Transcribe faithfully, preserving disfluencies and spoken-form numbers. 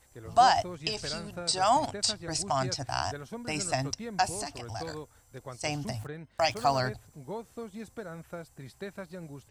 But if you don't respond to that, they send a second letter. Same thing, bright colored.